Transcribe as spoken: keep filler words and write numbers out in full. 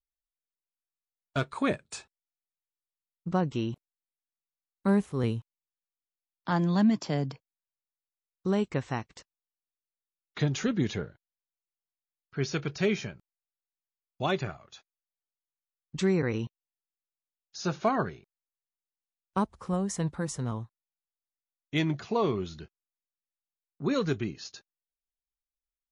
Acquit. Buggy. Earthly. Unlimited. Lake effect. Contributor. Precipitation. Whiteout. Dreary. Safari. Up close and personal. Enclosed. Wildebeest.